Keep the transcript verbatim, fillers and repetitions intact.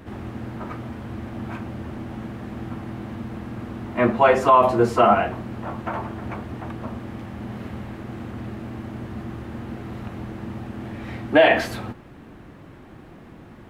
and place off to the side. Next,